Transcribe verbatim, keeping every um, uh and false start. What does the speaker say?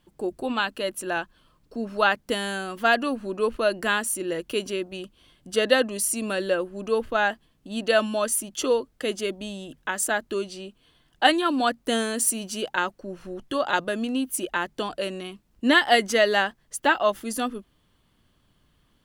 Cocoa Market la, ku ʋua teŋ va ɖo ʋuɖoƒe gã si le K J B, dze ɖe ɖusi me le ʋuɖoƒea yi ɖe mɔ si tso K J B yi Asato dzi. Enye mɔ teŋ si dzi aku ʋu to abe miniti atɔ̃ ene. Ne edze la, Star of Wisdom